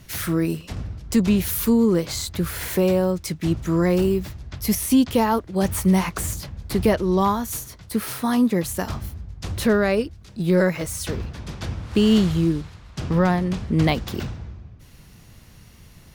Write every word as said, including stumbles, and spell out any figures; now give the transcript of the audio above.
free. To be foolish, to fail, to be brave, to seek out what's next, to get lost, to find yourself, to write your history. Be you. Run Nike.